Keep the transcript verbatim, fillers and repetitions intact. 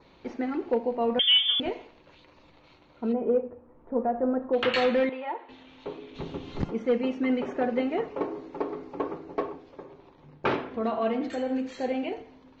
इसमें हम cocoa powder लेंगे। हमने एक छोटा चम्मच कोको पाउडर लिया, इसे भी इसमें मिक्स कर देंगे। थोड़ा ऑरेंज कलर मिक्स करेंगे।